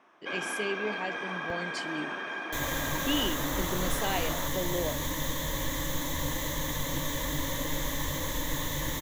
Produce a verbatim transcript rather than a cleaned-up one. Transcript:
A Savior has been born to you. He is the Messiah, the Lord.